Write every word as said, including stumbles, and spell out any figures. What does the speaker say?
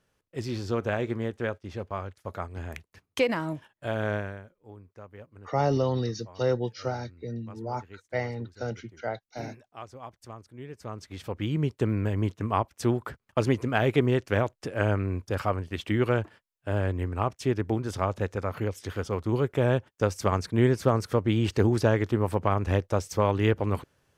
Es ist so, der Eigenmietwert ist aber halt Vergangenheit. Genau. Äh, und da wird man Cry Lonely is a playable track in Rock Band Country Track Pack. Also ab zwanzig neunundzwanzig ist vorbei mit dem, mit dem Abzug. Also mit dem Eigenmietwert, ähm, den kann man die Steuern äh, nicht mehr abziehen. Der Bundesrat hat ja da kürzlich so durchgegeben, dass zwanzig neunundzwanzig vorbei ist. Der Hauseigentümerverband hat das zwar lieber noch